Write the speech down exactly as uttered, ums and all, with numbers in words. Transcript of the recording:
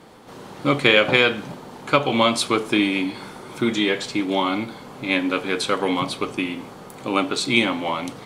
Okay, I've had a couple months with the Fuji X T one, and I've had several months with the Olympus E M one.